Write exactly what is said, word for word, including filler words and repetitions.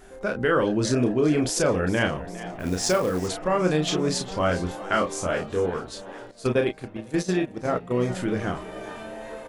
That barrel was in the Williams cellar now, and the cellar was providentially supplied with outside doors, so that it could be visited without going through the house.